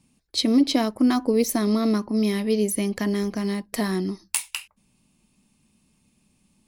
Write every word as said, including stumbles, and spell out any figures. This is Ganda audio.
Kimu kyakuna ku bisaamu amakumi abiri zenkanankana ttaano.